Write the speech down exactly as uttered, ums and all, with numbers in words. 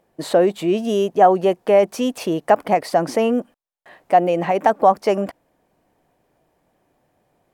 粹主義右翼嘅支持急劇上升。近年喺德國政